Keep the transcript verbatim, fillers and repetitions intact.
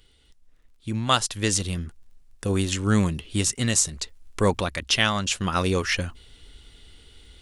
You must visit him. Though he is ruined, he is innocent, broke like a challenge from Alyosha.